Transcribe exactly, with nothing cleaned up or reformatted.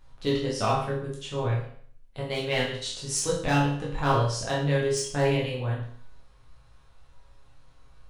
did his offer with joy, and they managed to slip out of the palace unnoticed by anyone.